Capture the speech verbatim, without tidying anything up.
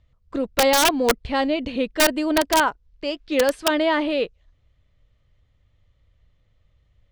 कृपया मोठ्याने ढेकर देऊ नका. ते किळसवाणे आहे.